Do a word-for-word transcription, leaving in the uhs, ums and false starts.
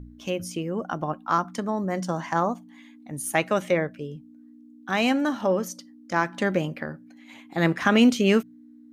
educates you about optimal mental health and psychotherapy. I am the host, Doctor Banker, and I'm coming to you